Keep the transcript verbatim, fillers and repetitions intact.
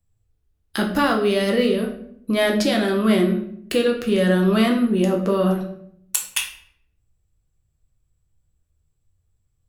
Apar wiye aryo nyal tyene angwen kelo pyerangwen wiye aboro.